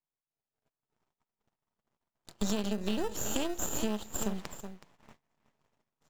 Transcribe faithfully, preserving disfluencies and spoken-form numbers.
Я люблю всем сердцем.